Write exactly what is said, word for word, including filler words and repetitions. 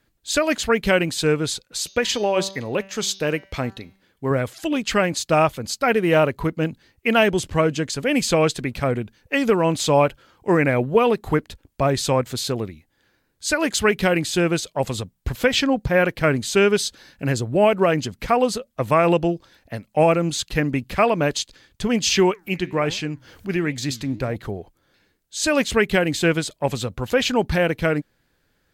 Celex Recoating Service specialise in electrostatic painting, where our fully trained staff and state-of-the-art equipment enables projects of any size to be coated either on-site or in our well-equipped Bayside facility. Celex Recoating Service offers a professional powder coating service and has a wide range of colours available, and items can be colour matched to ensure integration with your existing decor. Celex Recoating Service offers a professional powder coating